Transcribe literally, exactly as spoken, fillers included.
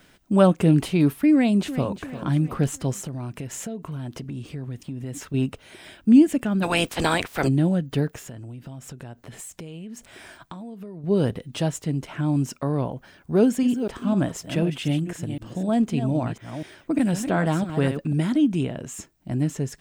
Welcome to Free Range Folk. I'm Crystal Sarakas. So glad to be here with you this week. Music on the way tonight from Noah Dirksen. We've also got the Staves, Oliver Wood, Justin Townes Earl, Rosie Thomas, Joe Jenks, and plenty more. We're going to start out with Matty Diaz, and this is